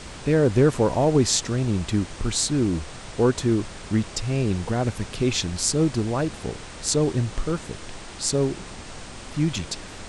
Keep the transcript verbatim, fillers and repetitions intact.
They are therefore always straining to pursue or to retain gratification so delightful, so imperfect, so fugitive.